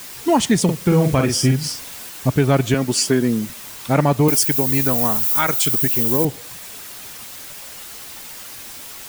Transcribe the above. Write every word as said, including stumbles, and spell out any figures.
Não acho que eles são tão parecidos, apesar de ambos serem armadores que dominam a arte do pick and roll.